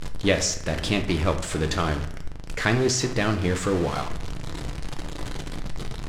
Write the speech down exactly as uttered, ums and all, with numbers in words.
Yes, that can't be helped for the time. Kindly sit down here for a while.